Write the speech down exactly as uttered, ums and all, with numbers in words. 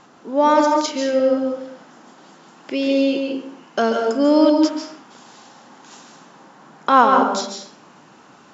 want to be a good art